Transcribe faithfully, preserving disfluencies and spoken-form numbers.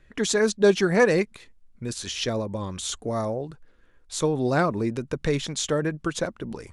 Doctor says, does your head ache? Missus Schallibaum squalled, so loudly that the patient started perceptibly.